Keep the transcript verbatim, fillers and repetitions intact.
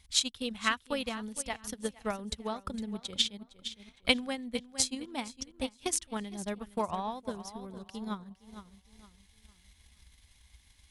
She came halfway down the steps of the throne to welcome the magician, and when the two met, they kissed one another before all those who were looking on.